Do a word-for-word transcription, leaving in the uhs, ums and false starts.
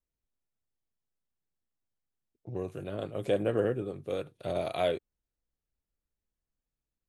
World renowned. Okay, I've never heard of them, but uh, I